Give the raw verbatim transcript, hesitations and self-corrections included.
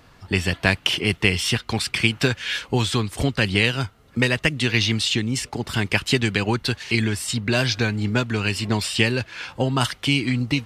Les attaques étaient circonscrites aux zones frontalières, mais l'attaque du régime sioniste contre un quartier de Beyrouth et le ciblage d'un immeuble résidentiel ont marqué une déviation.